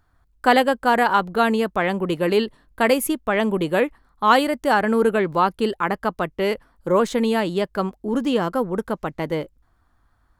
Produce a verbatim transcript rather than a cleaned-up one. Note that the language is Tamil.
கலகக்கார ஆப்கானிய பழங்குடிகளில் கடைசிப் பழங்குடிகள் ஆயிரத்து அறுநூறுகள் வாக்கில் அடக்கப்பட்டு ரோஷனியா இயக்கம் உறுதியாக ஒடுக்கப்பட்டது.